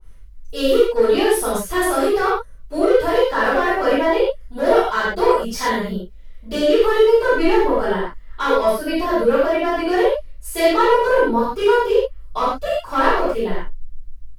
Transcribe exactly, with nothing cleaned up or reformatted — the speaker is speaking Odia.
ଏହି କୋରିଅର୍ ସଂସ୍ଥା ସହିତ ପୁଣି ଥରେ କାରବାର କରିବା ନେଇ ମୋର ଆଦୌ ଇଚ୍ଛା ନାହିଁ। ଡେଲିଭରିରେ ତ ବିଳମ୍ବ କଲା, ଆଉ ଅସୁବିଧା ଦୂର କରିବା ଦିଗରେ ସେମାନଙ୍କର ମତିଗତି ଅତି ଖରାପ ଥିଲା।